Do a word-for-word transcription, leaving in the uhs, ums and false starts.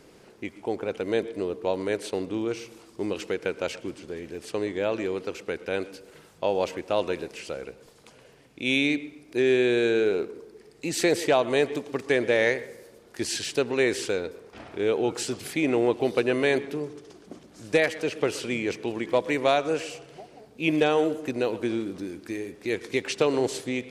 e que concretamente, no, atualmente, são duas, uma respeitante às escudos da Ilha de São Miguel e a outra respeitante ao Hospital da Ilha Terceira. E, eh, essencialmente, o que pretende é que se estabeleça eh, ou que se defina um acompanhamento destas parcerias público-privadas e não que, não, que, que, que a questão não se fique